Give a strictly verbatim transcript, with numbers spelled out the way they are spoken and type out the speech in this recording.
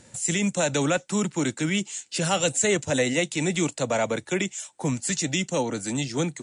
محصلین په دولت تور پورې کوي چې هغه څه یې په لیلیه کې نه دي ورته برابر کړي کوم څه چې دوی په ورځني ژوند کې